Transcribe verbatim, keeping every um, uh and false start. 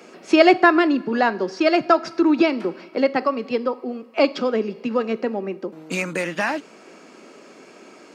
Si él está manipulando, si él está obstruyendo, él está cometiendo un hecho delictivo en este momento. Y en verdad,